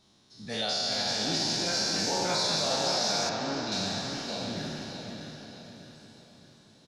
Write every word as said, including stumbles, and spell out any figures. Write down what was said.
de las características de otras